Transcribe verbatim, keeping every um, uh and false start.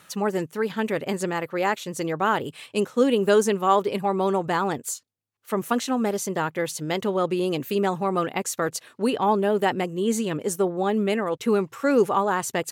It's more than three hundred enzymatic reactions in your body, including those involved in hormonal balance. From functional medicine doctors to mental well-being and female hormone experts, we all know that magnesium is the one mineral to improve all aspects